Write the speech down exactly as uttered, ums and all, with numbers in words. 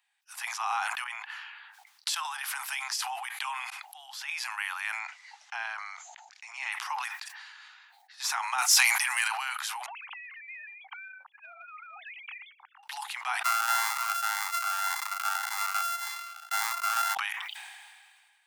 things like that, and doing totally different things to what we'd done all season, really. And, um, and yeah, it probably sound mad saying it didn't really work, because looking back.